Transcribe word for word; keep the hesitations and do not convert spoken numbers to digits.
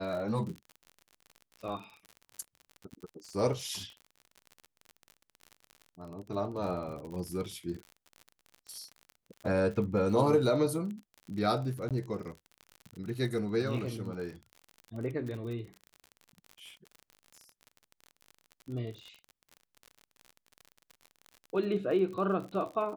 آه نوبل. صح. ما تهزرش، المعلومات العامة ما بهزرش فيها. آه طب نهر الأمازون بيعدي في أنهي قارة؟ أمريكا الجنوبية ولا أمريكا الجنوبية. الشمالية؟ أمريكا الجنوبية. ماشي. قول لي في أي قارة تقع